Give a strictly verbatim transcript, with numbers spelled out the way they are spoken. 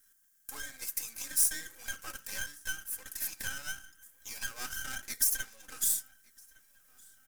Pueden distinguirse una parte alta, fortificada, y una baja extramuros.